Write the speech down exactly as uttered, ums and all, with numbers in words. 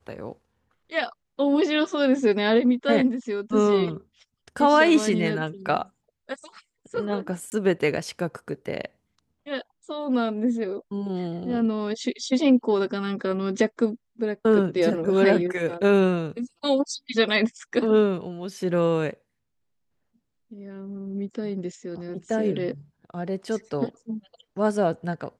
たよ。いや、面白そうですよね。あれ見たいんね。ですよ、私。うん。可実写版に愛いしね、なってる。なんか。あ、そう、そうなんかすべてが四角くて。いや、そうなんですよ。うで、あん。の、主、主人公だかなんか、あの、ジャック・ブラックっうん、ていうあの、ジャック・ブラック。俳優さん。うん。面白いじゃないですか。うん、面白い。いや、もう見たいよね。見たいんですよね、見たいよね。私あれ。あれちょっと、わざわざ、なんか